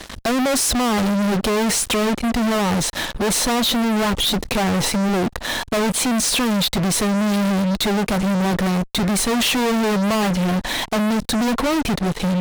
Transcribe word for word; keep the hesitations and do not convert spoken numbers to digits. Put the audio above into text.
almost smiling, he gazed straight into her eyes with such an enraptured, caressing look that it seemed strange to be so near him, to look at him like that, to be so sure he admired her, and not to be acquainted with him.